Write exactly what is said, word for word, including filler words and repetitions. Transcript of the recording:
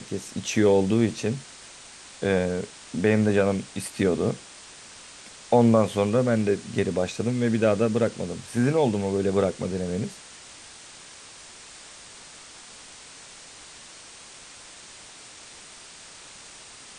Herkes içiyor olduğu için e, benim de canım istiyordu. Ondan sonra ben de geri başladım ve bir daha da bırakmadım. Sizin oldu mu böyle bırakma denemeniz?